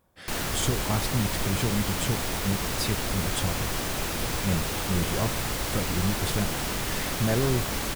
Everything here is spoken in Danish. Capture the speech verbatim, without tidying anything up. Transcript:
Så resten af ekspeditionen de to ned tæt under toppen. Men nåede de op, før de endnu forsvandt. Mallory